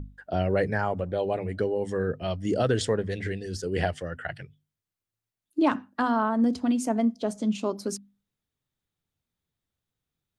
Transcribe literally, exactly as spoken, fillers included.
uh, right now. But Belle, why don't we go over uh, the other sort of injury news that we have for our Kraken? Yeah, uh, on the twenty-seventh, Justin Schultz was